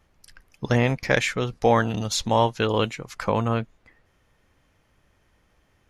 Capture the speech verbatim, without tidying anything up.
Lankesh was born in the small village of Kona.